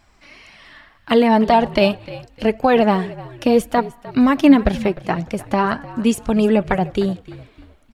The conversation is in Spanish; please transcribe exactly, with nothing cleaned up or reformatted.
Al levantarte, recuerda que esta máquina perfecta que está disponible para ti